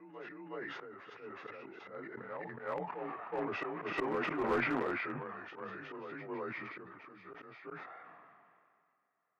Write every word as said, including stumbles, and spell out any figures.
Regulation, relationship, district.